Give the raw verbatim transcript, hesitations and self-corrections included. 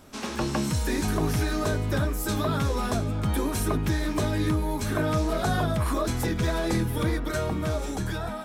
Ты кружила, танцевала, душу ты мою украла, хоть тебя и выбрал наука.